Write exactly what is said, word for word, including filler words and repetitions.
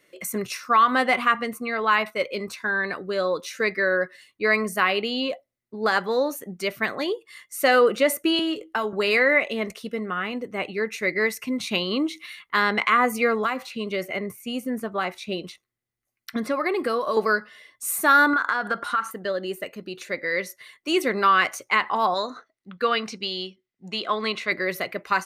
some trauma that happens in your life that in turn will trigger your anxiety levels differently. So just be aware and keep in mind that your triggers can change um, as your life changes and seasons of life change. And so we're going to go over some of the possibilities that could be triggers. These are not at all going to be the only triggers that could possibly